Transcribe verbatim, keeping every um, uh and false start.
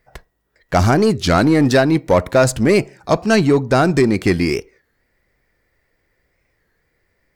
कहानी जानी अनजानी पॉडकास्ट में अपना योगदान देने के लिए